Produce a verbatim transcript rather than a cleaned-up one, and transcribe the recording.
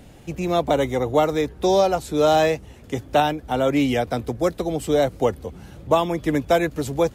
Marítima para que resguarde todas las ciudades que están a la orilla, tanto puerto como ciudades puerto. Vamos a incrementar el presupuesto